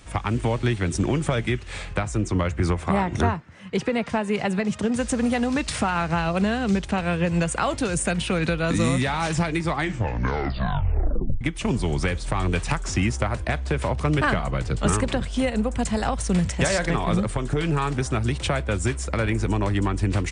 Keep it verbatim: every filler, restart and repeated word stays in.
verantwortlich, wenn es einen Unfall gibt? Das sind zum Beispiel so Fragen. Ja, klar. Ne? Ich bin ja quasi, also wenn ich drin sitze, bin ich ja nur Mitfahrer, oder? Mitfahrerin. Das Auto ist dann schuld oder so. Ja, ist halt nicht so einfach. Gibt schon so selbstfahrende Taxis, da hat Aptiv auch dran mitgearbeitet. Ah, und ne? Es gibt auch hier in Wuppertal auch so eine Teststrecke. Ja, ja, genau. Also von Köln-Hahn bis nach Lichtscheid, da sitzt allerdings immer noch jemand hinterm